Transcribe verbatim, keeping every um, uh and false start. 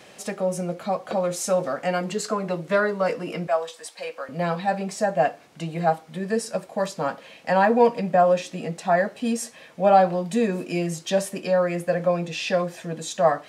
Goes in the co color silver, and I'm just going to very lightly embellish this paper. Now, having said that, do you have to do this? Of course not. And I won't embellish the entire piece. What I will do is just the areas that are going to show through the star.